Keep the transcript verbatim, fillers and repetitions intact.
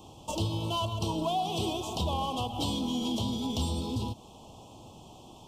Not the way it's gonna be.